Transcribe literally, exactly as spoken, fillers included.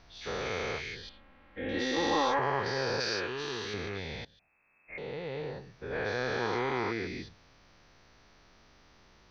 structures, and the